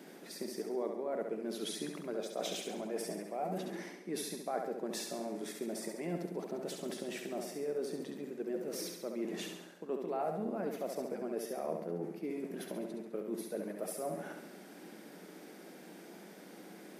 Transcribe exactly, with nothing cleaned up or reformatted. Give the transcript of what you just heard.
que se encerrou agora, pelo menos o ciclo, mas as taxas permanecem elevadas. Isso impacta a condição do financiamento, portanto, as condições financeiras e o endividamento das famílias. Por outro lado, a inflação permanece alta, o que, principalmente em produtos da alimentação,